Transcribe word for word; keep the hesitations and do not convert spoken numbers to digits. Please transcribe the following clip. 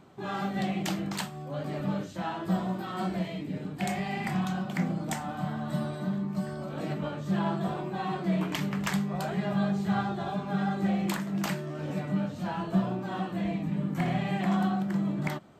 Aleinu, Odemo Shalom Aleinu, Ve'Haolam. Odemo Shalom Aleinu, Odemo Shalom Aleinu, Odemo Shalom Aleinu, Ve'Haolam.